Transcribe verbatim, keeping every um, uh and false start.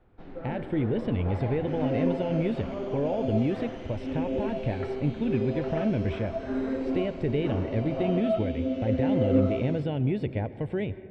Ad-free listening is available on Amazon Music, or all the music plus top podcasts included with your Prime membership. Stay up to date on everything newsworthy by downloading the Amazon Music app for free.